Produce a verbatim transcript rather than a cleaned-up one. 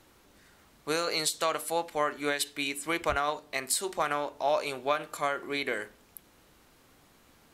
We'll install the four port U S B three point oh and two point oh all in one card reader.